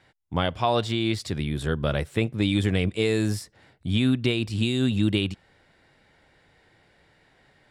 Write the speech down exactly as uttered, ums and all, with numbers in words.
My apologies to the user, but I think the username is you date you, you date